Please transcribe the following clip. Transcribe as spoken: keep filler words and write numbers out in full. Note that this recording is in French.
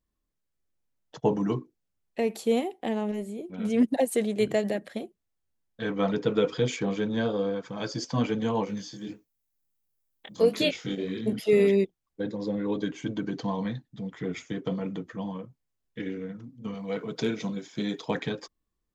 Trois boulots. OK, alors vas-y, Heu, dis-moi celui de mmh. l'étape d'après. Et ben, l'étape d'après, je suis ingénieur, heu, enfin assistant ingénieur en génie civil. Donc OK, heu, je fais donc enfin, je heu travaille dans un bureau d'études de béton armé, donc heu, je fais pas mal de plans, heu et heu, dans ouais, hôtel, j'en ai fait trois-quatre.